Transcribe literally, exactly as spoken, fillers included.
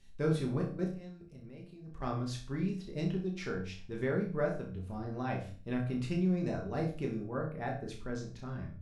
Those who went with him in making the promise breathed into the church the very breath of divine life and are continuing that life-giving work at this present time.